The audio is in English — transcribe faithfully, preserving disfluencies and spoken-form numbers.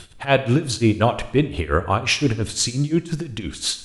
Had Livesey not been here, I should have seen you to the deuce.